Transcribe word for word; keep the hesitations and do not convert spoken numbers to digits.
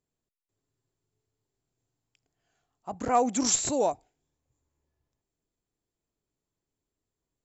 абрау дюрсо